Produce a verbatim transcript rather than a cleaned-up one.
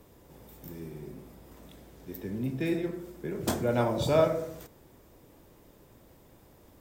de, de este ministerio, pero plan avanzar.